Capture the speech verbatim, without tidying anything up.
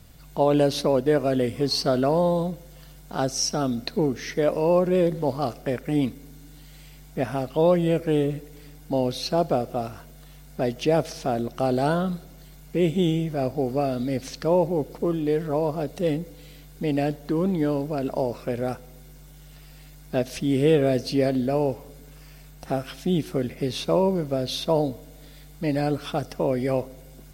قال صادق علیه السلام: الصمت شعار المحققین، به حقایق ما سبق و جف القلم بهی و هو مفتاح کل راحت من الدنیا و الآخره و فیه رضی الله تخفیف الحساب و صوم من الخطایا.